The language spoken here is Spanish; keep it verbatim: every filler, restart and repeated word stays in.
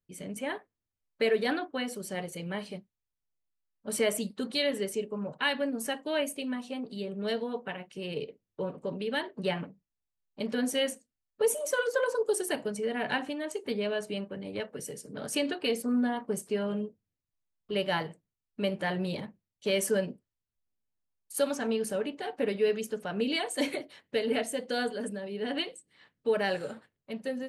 licencia, pero ya no puedes usar esa imagen. O sea, si tú quieres decir como, ay, bueno, saco esta imagen y el nuevo para que convivan, ya no. Entonces, pues sí, solo, solo son cosas a considerar. Al final, si te llevas bien con ella, pues eso, ¿no? Siento que es una cuestión legal, mental mía, que es un, somos amigos ahorita, pero yo he visto familias pelearse todas las navidades por algo. Entonces,